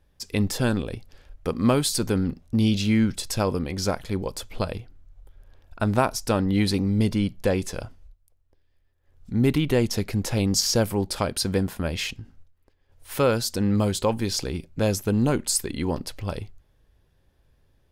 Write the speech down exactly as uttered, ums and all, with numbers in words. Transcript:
internally, but most of them need you to tell them exactly what to play. And that's done using MIDI data. MIDI data contains several types of information. First, and most obviously, there's the notes that you want to play.